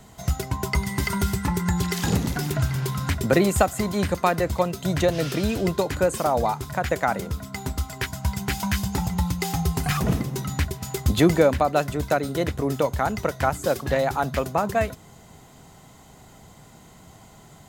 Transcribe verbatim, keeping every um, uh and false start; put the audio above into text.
Beri subsidi kepada kontijen negeri untuk ke Sarawak, kata Karim. Juga empat belas juta ringgit diperuntukkan perkasa kebudayaan pelbagai